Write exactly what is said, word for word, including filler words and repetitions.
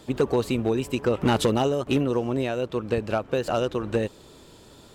Vită cu o simbolistică națională, imnul României alături de drapez, alături de